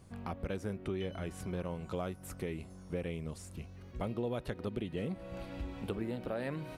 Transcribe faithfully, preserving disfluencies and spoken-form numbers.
a prezentuje aj smerom k laickej verejnosti. Pán Glovaťak, dobrý deň. Dobrý deň, prajem.